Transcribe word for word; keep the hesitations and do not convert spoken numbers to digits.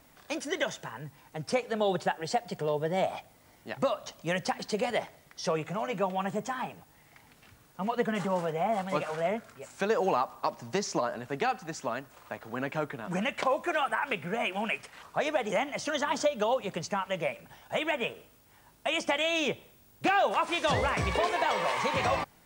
into the dustpan and take them over to that receptacle over there. Yeah. But you're attached together, so you can only go one at a time. And what they're going to do over there, then when well, they get over there... Yeah. Fill it all up, up to this line, and if they get up to this line, they can win a coconut. Win a coconut? That'd be great, won't it? Are you ready, then? As soon as I say go, you can start the game. Are you ready? Are you steady? Go! Off you go! Right, before the bell goes, here you go.